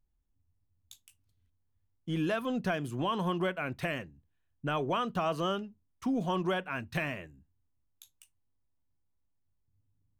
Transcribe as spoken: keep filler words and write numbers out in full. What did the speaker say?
eleven times one hundred ten. Now one thousand two hundred ten.